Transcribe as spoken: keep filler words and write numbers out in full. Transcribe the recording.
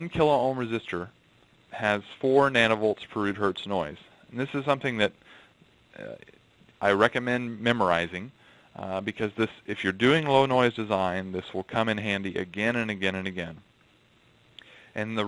kilo ohm resistor has four nanovolts per root hertz noise. And this is something that uh, I recommend memorizing uh, because this, if you're doing low noise design, this will come in handy again and again and again. And the